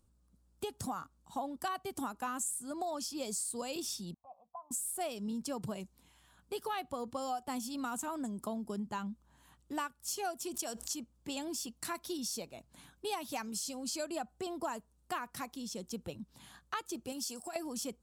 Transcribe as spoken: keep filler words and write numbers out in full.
竹炭、防假竹炭加石墨烯水洗会当洗面照皮。你看伊薄薄哦，但是嘛超两公斤重。六尺七尺，一边是卡其色的，你若嫌伤小，你若变过来加卡其色这边，啊一边是灰肤色